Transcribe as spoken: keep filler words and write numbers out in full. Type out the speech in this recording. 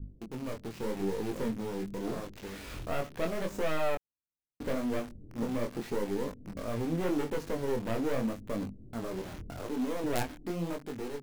ತುಂಬಾ ಖುಷಿ ಆಗಿದೆ. ರೀಸೆಂಟ್ ಇದ್ದಲ್ಲ. ಕನ್ನಡ ನಂಗೆ ತುಂಬಾ ಖುಷಿ ಆಗಿದೆ. ಹಿಂದಿಯಲ್ಲಿ ಲೇಟೆಸ್ಟ್ ಅಂದ್ರೆ ಭಾಗ್ಯ ಮಸ್ತಾನ್ ಅದು ಮೇನ್ ಆಕ್ಟಿಂಗ್ ಮತ್ತು